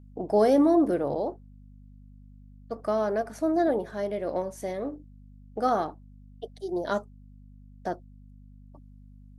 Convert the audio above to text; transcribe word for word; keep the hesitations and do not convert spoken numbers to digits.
五右衛門風呂とか、なんかそんなのに入れる温泉が駅にあった